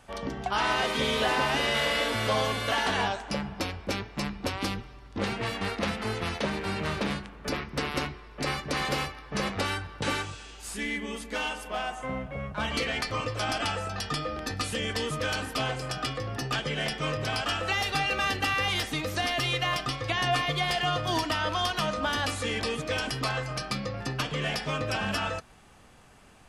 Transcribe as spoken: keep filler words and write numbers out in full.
allí la encontrarás. Si buscas paz, allí la encontrarás. Si buscas paz, allí la encontrarás. Traigo hermandad y sinceridad, caballero, unámonos más. Si buscas paz, allí la encontrarás.